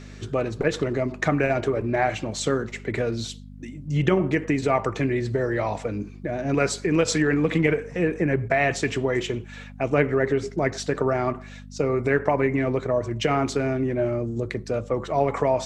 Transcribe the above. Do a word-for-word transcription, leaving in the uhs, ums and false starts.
but it's basically going to come down to a national search, because you don't get these opportunities very often uh, unless unless you're looking at it in a bad situation. Athletic directors like to stick around, so they're probably, you know, look at Arthur Johnson, you know, look at uh, folks all across